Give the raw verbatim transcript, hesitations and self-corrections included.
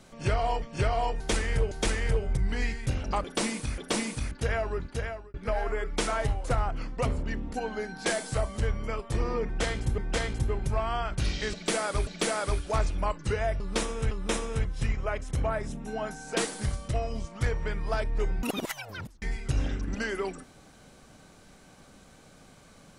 Y'all, y'all feel, feel me. I keep, keep, parent, parent. Know that nighttime, brothers be pulling jacks. I'm in the hood, gangsta, gangsta rhyme. And gotta, gotta watch my back. Hood, hood, G like Spice One. Sexy fools living like the little.